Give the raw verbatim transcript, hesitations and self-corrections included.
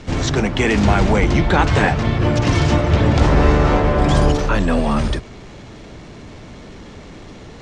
who's gonna get in my way. You got that? I know I'm